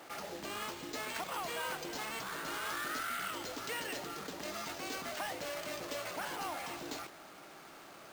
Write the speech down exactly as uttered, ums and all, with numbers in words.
Come on now. Get it. Hey, come on.